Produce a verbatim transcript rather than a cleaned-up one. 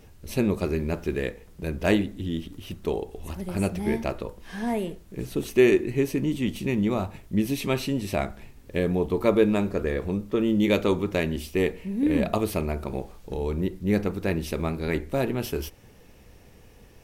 千の風になってで大ヒットを放ってくれたと。 そ,、ねはい、そして平成にじゅういちねんには水島新司さん、えー、もうドカベンなんかで本当に新潟を舞台にして、うんえー、アブさんなんかもに新潟を舞台にした漫画がいっぱいありましたです。